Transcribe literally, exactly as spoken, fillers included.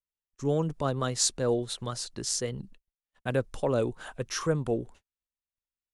drawn by my spells, must descend, and Apollo a-tremble